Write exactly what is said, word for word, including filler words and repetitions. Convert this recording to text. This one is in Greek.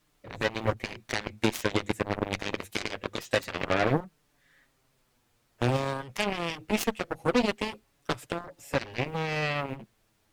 Δεν είναι ότι κάνει πίσω γιατί θα μην μικρή ευκαιρία το είκοσι τέσσερα Ιανουαρίου. Ε, κάνει πίσω και αποχωρεί γιατί αυτό θέλει. Είναι